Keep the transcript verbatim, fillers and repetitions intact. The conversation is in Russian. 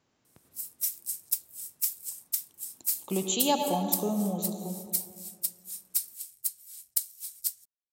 включи японскую музыку